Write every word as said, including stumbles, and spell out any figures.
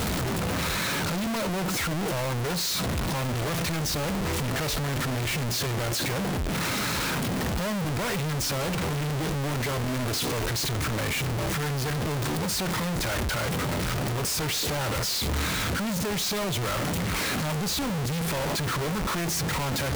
Now you might look through all of this on the left-hand side for your customer information and say that's good. On the right-hand side, we're going to get more job members-focused information. For example, what's their contact type? What's their status? Who's their sales rep? Now, this will default to whoever creates the contact